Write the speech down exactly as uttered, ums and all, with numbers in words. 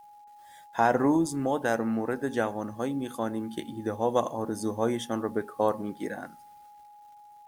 هر روز ما در مورد جوان‌هایی می‌خوانیم که ایده‌ها و آرزوهایشان را به کار می‌گیرند.